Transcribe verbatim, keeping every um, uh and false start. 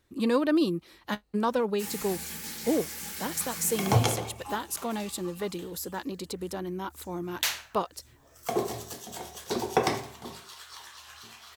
You know what I mean? Another way to go, oh, that's that same message, but that's gone out in the video, so that needed to be done in that format. But